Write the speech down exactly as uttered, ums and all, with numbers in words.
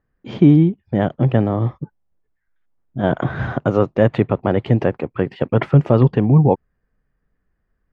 Hi. Ja, genau. Ja, also der Typ hat meine Kindheit geprägt. Ich habe mit fünf versucht, den Moonwalk